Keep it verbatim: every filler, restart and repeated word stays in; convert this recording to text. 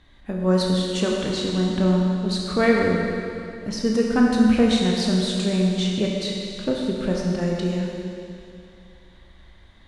Her voice was choked as she went on, was quavering, as with the contemplation of some strange, yet closely present idea.